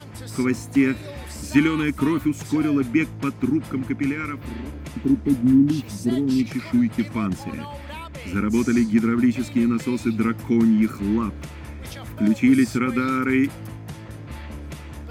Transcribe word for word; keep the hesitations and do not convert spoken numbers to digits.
В хвосте зеленая кровь ускорила бег по трубкам капилляров, приподнялись бронечешуйки панциря. Заработали гидравлические насосы драконьих лап. Включились радары